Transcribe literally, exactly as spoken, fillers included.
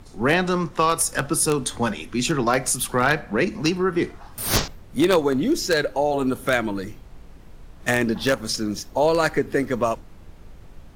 Random Thoughts episode twenty. Be sure to like, subscribe, rate, and leave a review. You know, when you said All in the Family and the Jeffersons, all I could think about